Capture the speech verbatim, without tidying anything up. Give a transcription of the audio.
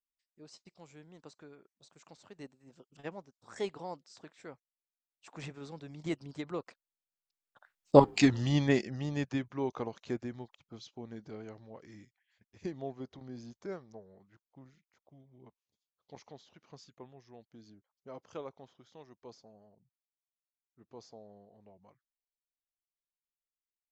Et aussi quand je mine, parce que, parce que je construis des, des- vraiment de très grandes structures. Du coup, j'ai besoin de milliers de milliers de blocs. Ok, Donc, euh, miner, miner des blocs alors qu'il y a des mobs qui peuvent spawner derrière moi et, et m'enlever tous mes items. Non, du coup, je- du coup, euh, quand je construis principalement, je joue en paisible. Mais après à la construction, je passe en, je passe en, en normal.